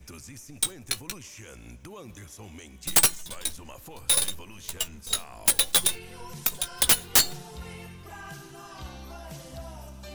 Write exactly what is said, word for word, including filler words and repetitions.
duzentos e cinquenta Evolution do Anderson Mendes. Mais uma força Evolution Sound.